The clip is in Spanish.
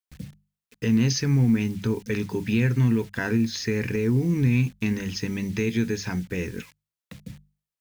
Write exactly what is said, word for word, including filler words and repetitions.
En ese momento el gobierno local se reúne en el cementerio de San Pedro.